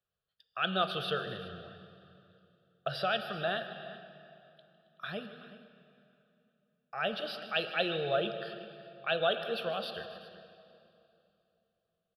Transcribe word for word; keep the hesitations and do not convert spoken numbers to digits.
I'm not so certain anymore. Aside from that, I I just I, I like I like this roster.